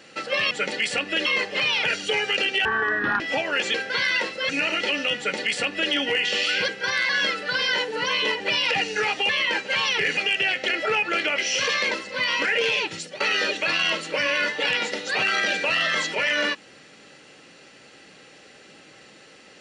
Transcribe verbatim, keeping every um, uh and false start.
Nonsense be something absorbent in your, or is it nautical nonsense be something you wish? Then drop in the deck and flop like a sh. Ready? SpongeBob SquarePants. SpongeBob SquarePants.